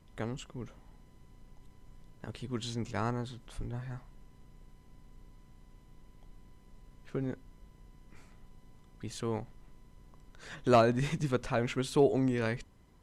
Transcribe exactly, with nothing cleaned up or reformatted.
Ganz gut. Okay, gut, das ist ein Clan, also von daher. Ich will ne... Wieso? Lol, die, die Verteilung ist mir so ungerecht.